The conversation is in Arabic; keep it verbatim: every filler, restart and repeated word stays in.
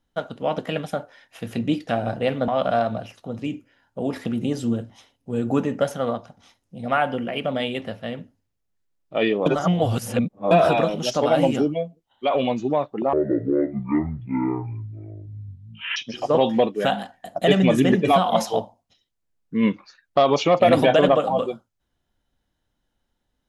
انا كنت بقعد اتكلم مثلا في, في البيك بتاع ريال مدريد مع مع اتلتيكو مدريد، اقول خيمينيز و- وجودة مثلا. يا جماعه دول لعيبه ميته، فاهم؟ ايوه بس معاهم مهزم، معاهم لا خبرات مش برشلونه طبيعيه. منظومه، لا ومنظومه كلها على بعض جامد يعني. مش مش افراد بالظبط، برضو يعني. فانا اتلتيكو بالنسبه مدريد لي بتلعب الدفاع كمنظومه. اصعب. امم فبرشلونه يعني فعلا خد بالك بيعتمد ب... على الحوار ب... ده.